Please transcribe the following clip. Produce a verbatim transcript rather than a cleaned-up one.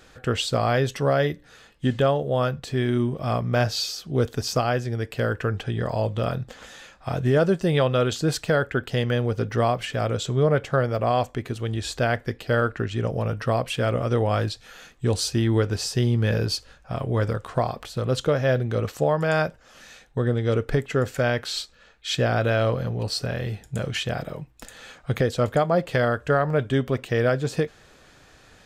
They're sized right. You don't want to uh, mess with the sizing of the character until you're all done. Uh, the other thing you'll notice, this character came in with a drop shadow, so we want to turn that off because when you stack the characters, you don't want a drop shadow. Otherwise, you'll see where the seam is, uh, where they're cropped. So let's go ahead and go to Format. We're going to go to Picture Effects, Shadow, and we'll say No Shadow. Okay, so I've got my character. I'm going to duplicate it. I just hit